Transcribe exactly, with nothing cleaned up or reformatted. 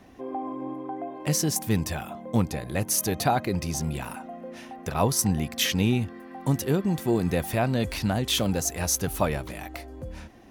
Es ist Winter und der letzte Tag in diesem Jahr. Draußen liegt Schnee und irgendwo in der Ferne knallt schon das erste Feuerwerk.